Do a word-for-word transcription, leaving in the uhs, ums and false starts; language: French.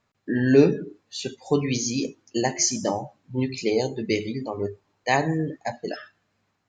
Le se produisit l'accident nucléaire de Beryl dans le Tan Afella.